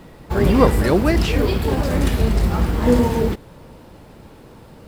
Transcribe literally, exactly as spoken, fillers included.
Are you a real witch?